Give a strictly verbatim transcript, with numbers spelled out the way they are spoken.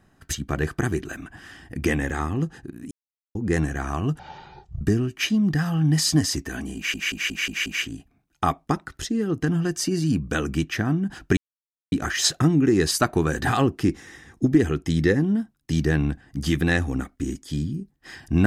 v případech pravidlem. Generál, generál byl čím dál nesnesitelnější. A pak přijel tenhle cizí Belgičan, prý až z Anglie z takové dálky, uběhl týden, týden divného napětí,